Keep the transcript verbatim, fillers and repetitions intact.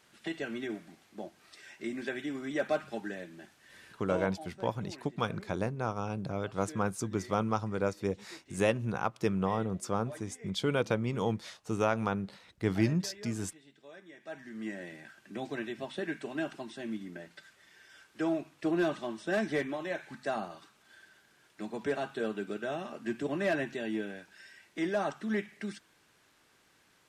C'était terminé au bout. Bon. Et il nous avait dit, oui, oui, il n'y a pas de problème. Cooler gar nicht besprochen. Ich gucke mal in den Kalender rein. David, was meinst du, bis wann machen wir das? Wir senden ab dem neunundzwanzigsten Ein schöner Termin, um zu sagen, man gewinnt dieses... Donc on était forcé de tourner en trente-cinq millimètres. Donc tourner en trente-cinq, j'avais demandé à Coutard, donc opérateur de Godard, de tourner à l'intérieur. Et là, tous les tous